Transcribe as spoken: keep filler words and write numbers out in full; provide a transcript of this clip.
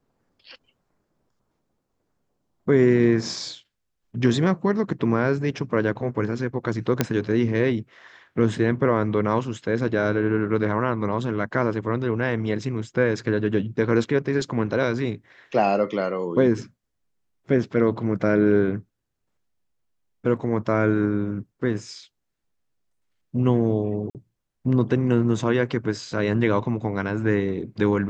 Pues yo sí me acuerdo que tú me has dicho por allá como por esas épocas y todo, que hasta yo te dije, hey, los tienen pero abandonados ustedes allá, lo- lo- los dejaron abandonados en la casa, se fueron de luna de miel sin ustedes, que ya, yo, yo, ¿te acuerdas que yo te hice ese comentario así? Claro, claro, obvio. Pues, pues, pero como tal, pero como tal, pues, no, no, ten- no, no sabía que pues habían llegado como con ganas de, de volver